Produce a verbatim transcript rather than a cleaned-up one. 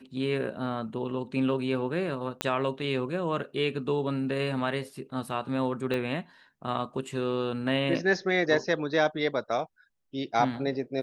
ये अ, दो लोग तीन लोग ये हो गए और चार लोग तो ये हो गए, और एक दो बंदे हमारे सी- अ, साथ में और जुड़े हुए हैं, अ, कुछ नए। बिजनेस में तो जैसे मुझे आप ये बताओ कि हम्म। आपने जितने